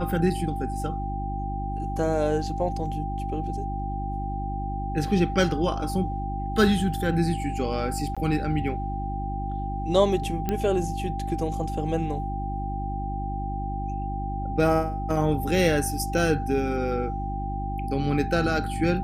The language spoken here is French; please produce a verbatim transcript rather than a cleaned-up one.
faire des études en fait, c'est ça? T'as... J'ai pas entendu, tu peux répéter? Est-ce que j'ai pas le droit à son... Pas du tout de faire des études, genre euh, si je prenais un million? Non, mais tu peux plus faire les études que t'es en train de faire maintenant. Bah en vrai à ce stade, euh, dans mon état là actuel,